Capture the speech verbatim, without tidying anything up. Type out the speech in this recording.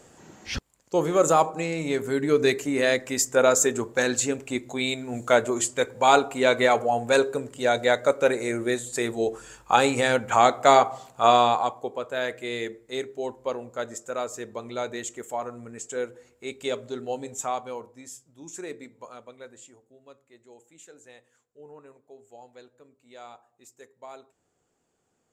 तो व्यूअर्स, आपने ये वीडियो देखी है किस तरह से जो बेल्जियम की क्वीन, उनका जो इस्तकबाल किया गया, वार्म वेलकम किया गया। कतर एयरवेज से वो आई हैं ढाका। आपको पता है कि एयरपोर्ट पर उनका जिस तरह से बांग्लादेश के फॉरेन मिनिस्टर ए के अब्दुल मोमिन साहब हैं और दूसरे भी बांग्लादेशी हुकूमत के जो ऑफिशल्स हैं, उन्होंने उनको वार्म वेलकम किया, इस्तकबाल